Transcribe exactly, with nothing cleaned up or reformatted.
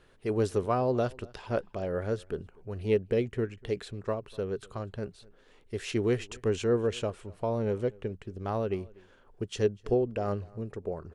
It was the vial left at the hut by her husband, when he had begged her to take some drops of its contents, if she wished to preserve herself from falling a victim to the malady which had pulled down Winterbourne.